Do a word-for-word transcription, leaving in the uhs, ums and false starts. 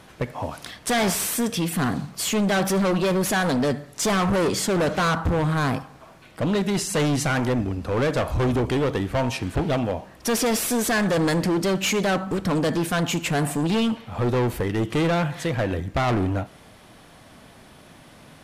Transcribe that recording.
迫害。在司提反殉道之後，耶路撒冷嘅教會受了大迫害。咁呢啲四散嘅門徒咧，就去到幾個地方傳福音喎。這些四散嘅門徒就去到不同嘅地方去傳福音。去到腓利基啦，即係黎巴嫩啦。